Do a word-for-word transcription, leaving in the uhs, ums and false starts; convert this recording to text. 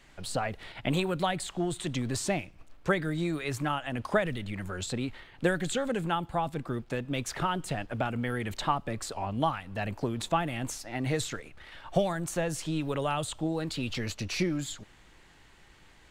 website, and he would like schools to do the same. PragerU is not an accredited university. They're a conservative nonprofit group that makes content about a myriad of topics online. That includes finance and history. Horn says he would allow school and teachers to choose